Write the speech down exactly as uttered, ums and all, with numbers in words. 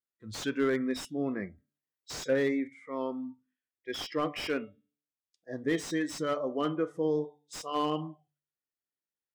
considering this morning, saved from destruction. And this is a wonderful psalm